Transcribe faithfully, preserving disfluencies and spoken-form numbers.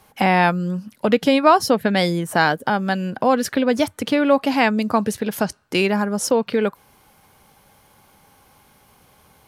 Um, och det kan ju vara så för mig så här, att ah, men, åh, det skulle vara jättekul att åka hem, min kompis fyller fyrtio, det hade varit så kul att